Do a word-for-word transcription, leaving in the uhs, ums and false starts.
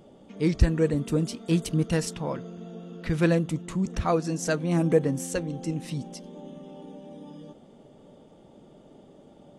eight hundred twenty-eight meters tall, equivalent to two thousand seven hundred seventeen feet.